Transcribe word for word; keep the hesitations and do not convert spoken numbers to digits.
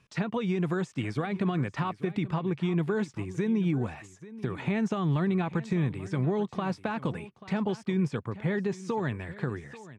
Temple University is ranked among the top fifty public universities in the U S Through hands-on learning opportunities and world-class faculty, Temple students are prepared to soar in their careers.